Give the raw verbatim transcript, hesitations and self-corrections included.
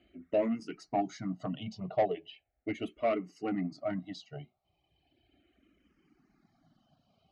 Bond's expulsion from Eton College, which was part of Fleming's own history.